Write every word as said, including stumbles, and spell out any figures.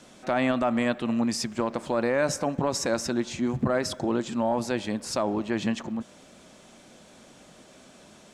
Está em andamento no município de Alta Floresta um processo seletivo para a escolha de novos agentes de saúde e agentes comunitários.